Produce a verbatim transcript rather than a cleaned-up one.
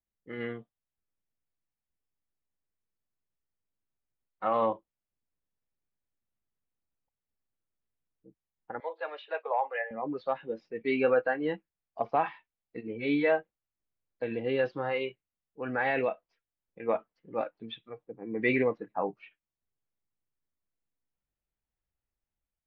امم. اه. انا ممكن امشي لك العمر، يعني العمر صح، بس في اجابه تانية اصح، اللي هي اللي هي اسمها ايه؟ قول معايا: الوقت. الوقت الوقت مش هتعرف تفهم، لما بيجري ما بتلحقوش.